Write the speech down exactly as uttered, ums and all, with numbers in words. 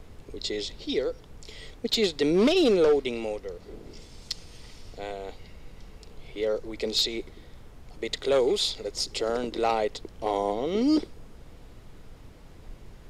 which is here, which is the main loading motor. Uh, here we can see a bit close. Let's turn the light on.